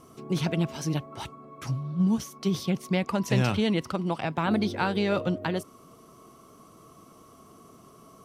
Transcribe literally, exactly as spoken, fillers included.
ich habe in der Pause gedacht, boah, du musst dich jetzt mehr konzentrieren. Ja. Jetzt kommt noch Erbarme dich Arie und alles.